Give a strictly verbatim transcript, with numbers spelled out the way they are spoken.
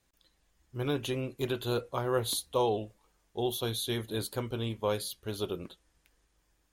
Managing editor Ira Stoll also served as company vice president.